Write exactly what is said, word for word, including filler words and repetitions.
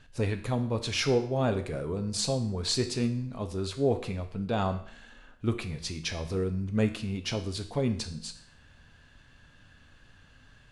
They had come but a short while ago, and some were sitting, others walking up and down, looking at each other and making each other's acquaintance.